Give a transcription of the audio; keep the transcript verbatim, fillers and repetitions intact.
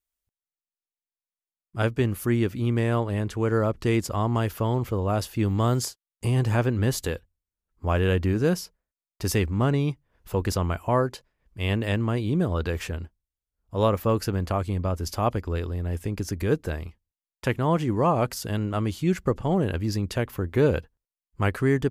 I've been free of email and Twitter updates on my phone for the last few months and haven't missed it. Why did I do this? To save money, focus on my art, and end my email addiction. A lot of folks have been talking about this topic lately, and I think it's a good thing. Technology rocks, and I'm a huge proponent of using tech for good. My career